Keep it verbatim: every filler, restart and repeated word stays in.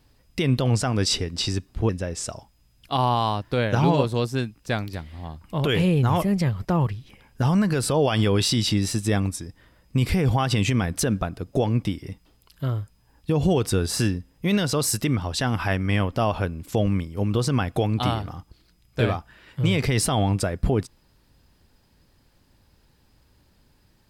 电动上的钱其实不会再少啊。对，然后如果说是这样讲的话，哦、对，欸、然后你这样讲有道理耶。然后那个时候玩游戏其实是这样子，你可以花钱去买正版的光碟，嗯，又或者是因为那个时候 Steam 好像还没有到很风靡，我们都是买光碟嘛，啊、对吧？对嗯、你也可以上网载破。